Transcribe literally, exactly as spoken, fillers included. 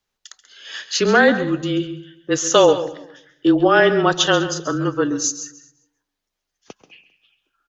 She married Woody Purcell, a wine merchant and novelist.